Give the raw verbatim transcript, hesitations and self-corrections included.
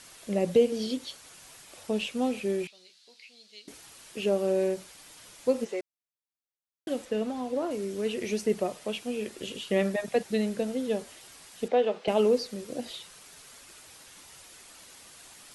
La Belgique, franchement, je j'en ai aucune idée. Genre, heu, ouais, vous savez genre c'est vraiment un roi et ouais, je je sais pas. Franchement, je je je sais même même pas te donner une connerie, genre, je sais pas, genre Carlos, mais voilà.